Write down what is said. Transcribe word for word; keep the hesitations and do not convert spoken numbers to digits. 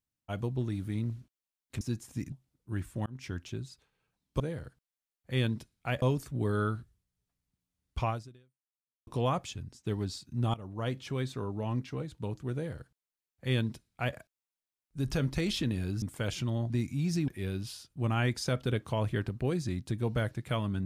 Bible-believing, because it's the Reformed churches, but there. And I, both were positive options. There was not a right choice or a wrong choice. Both were there. And I, the temptation is confessional. The easy is, when I accepted a call here to Boise, to go back to Kellerman